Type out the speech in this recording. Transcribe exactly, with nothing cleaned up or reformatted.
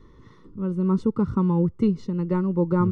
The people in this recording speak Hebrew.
אבל זה משהו ככה מהותי, שנגענו בו גם